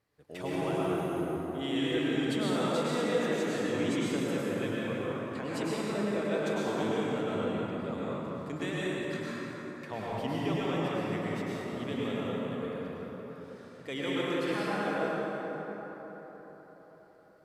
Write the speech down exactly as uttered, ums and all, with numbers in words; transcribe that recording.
경관. 이 일들은 이천칠 년에 출시된 오이시스 멤버. 당시 팬데믹가 천오백만 원이거든요. 근데 병, 빈병만 이백만 원. 그러니까 이런 것들 참